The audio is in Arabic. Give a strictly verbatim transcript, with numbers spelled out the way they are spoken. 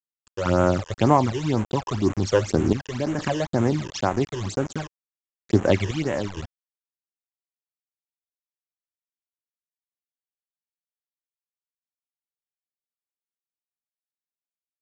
ف فكانوا عمّالين ينتقدوا المسلسل، يمكن ده اللي خلّى كمان شعبية المسلسل تبقى كبيرة أوي.